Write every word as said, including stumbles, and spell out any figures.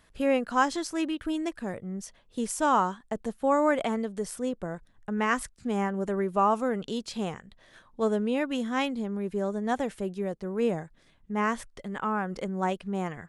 Peering cautiously between the curtains, he saw, at the forward end of the sleeper, a masked man with a revolver in each hand, while the mirror behind him revealed another figure at the rear, masked and armed in like manner.